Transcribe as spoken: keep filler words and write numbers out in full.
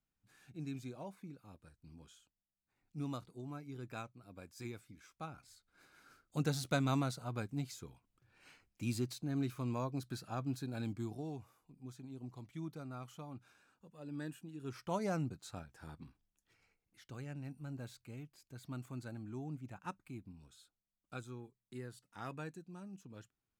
in dem sie auch viel arbeiten muss. Nur macht Oma ihre Gartenarbeit sehr viel Spaß. Und das ist bei Mamas Arbeit nicht so. Die sitzt nämlich von morgens bis abends in einem Büro und muss in ihrem Computer nachschauen, ob alle Menschen ihre Steuern bezahlt haben. Steuern nennt man das Geld, das man von seinem Lohn wieder abgeben muss. Also erst arbeitet man, zum Beispiel